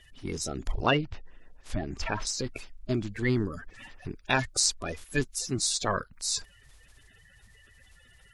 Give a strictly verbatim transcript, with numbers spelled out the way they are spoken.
He is unpolite, fantastic, and a dreamer, and acts by fits and starts.